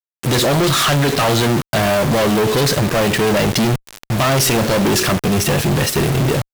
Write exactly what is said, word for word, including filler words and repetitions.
there's almost one hundred thousand uh, more locals employed in twenty nineteen by Singapore-based companies that have invested in India.